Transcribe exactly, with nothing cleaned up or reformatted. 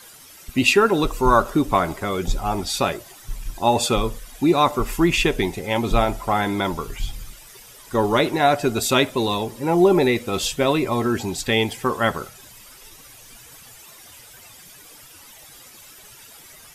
Be sure to look for our coupon codes on the site. Also, we offer free shipping to Amazon Prime members. Go right now to the site below and eliminate those smelly odors and stains forever.